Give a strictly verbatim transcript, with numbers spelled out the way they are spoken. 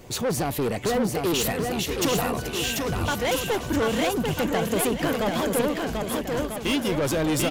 Hozzáférek, lenz és felzés. Csodálatos. A Flashback Pro rengeteg tartozékkal kapható. Így igaz, Eliza.